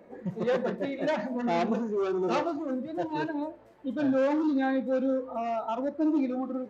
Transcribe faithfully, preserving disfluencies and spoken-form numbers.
ചെയ്യാൻ പറ്റിയില്ല. താമസിച്ചു. കാരണം ഇപ്പൊ ലോങ്ങിൽ ഞാനിപ്പോ ഒരു അറുപത്തഞ്ച് കിലോമീറ്റർ